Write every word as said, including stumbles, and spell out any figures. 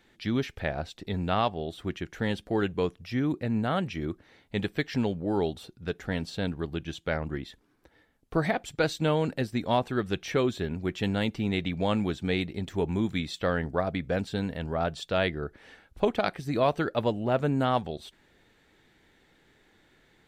Jewish past in novels which have transported both Jew and non-Jew into fictional worlds that transcend religious boundaries. Perhaps best known as the author of The Chosen, which in nineteen eighty-one was made into a movie starring Robbie Benson and Rod Steiger, Potok is the author of eleven novels.